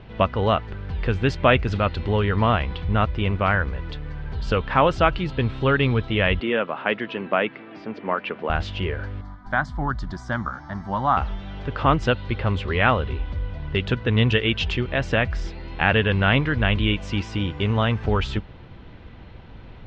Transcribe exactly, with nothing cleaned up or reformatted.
Buckle up, because this bike is about to blow your mind, not the environment. So Kawasaki's been flirting with the idea of a hydrogen bike since March of last year. Fast forward to December, and voila, the concept becomes reality. They took the Ninja H two S X, added a nine hundred ninety-eight c c inline four super